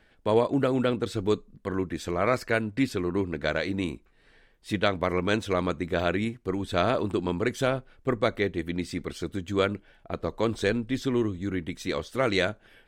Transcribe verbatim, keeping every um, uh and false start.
bahwa undang-undang tersebut perlu diselaraskan di seluruh negara ini. Sidang parlemen selama tiga hari berusaha untuk memeriksa berbagai definisi persetujuan atau konsen di seluruh yurisdiksi Australia